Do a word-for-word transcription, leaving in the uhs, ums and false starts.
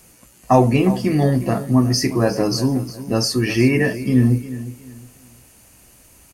Alguém que monta uma bicicleta azul da sujeira em um